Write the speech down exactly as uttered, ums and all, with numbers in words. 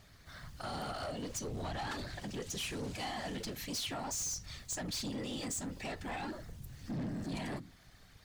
uh, a little water, a little sugar, a little fish sauce, some chili and some pepper. Mm, yeah.